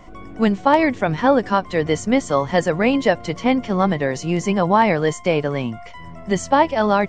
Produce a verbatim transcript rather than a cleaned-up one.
When fired from helicopter, this missile has a range up to ten kilometers using a wireless data link. The Spike L R